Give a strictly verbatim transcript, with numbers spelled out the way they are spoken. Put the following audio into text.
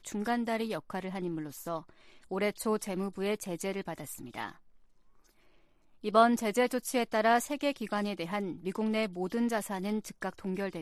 중간다리 역할을 한 인물로서 올해 초 재무부의 제재를 받았습니다. 이번 제재 조치에 따라 세계 기관에 대한 미국 내 모든 자산은 즉각 동결됩니다.